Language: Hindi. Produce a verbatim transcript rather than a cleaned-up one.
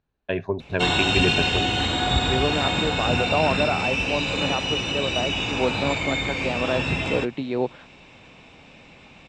आईफ़ोन सेवनटीन के लिए पसंद? देखो मैं आपको एक बात बताऊँ, अगर आईफ़ोन तो मैंने आपको इसलिए बताया क्योंकि बोलते हैं उसमें अच्छा कैमरा है, सिक्योरिटी ये वो